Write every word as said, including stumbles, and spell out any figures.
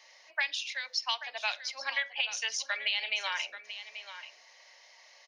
French troops halted about two hundred paces from the enemy line.